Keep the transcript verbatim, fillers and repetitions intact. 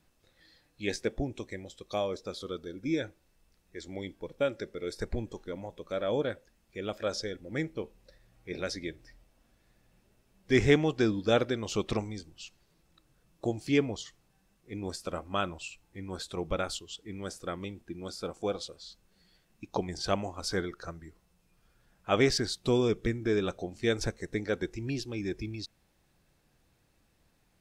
Y este punto que hemos tocado a estas horas del día es muy importante, pero este punto que vamos a tocar ahora, que es la frase del momento, es la siguiente. Dejemos de dudar de nosotros mismos. Confiemos en nuestras manos, en nuestros brazos, en nuestra mente, en nuestras fuerzas, y comenzamos a hacer el cambio. A veces todo depende de la confianza que tengas de ti misma y de ti mismo.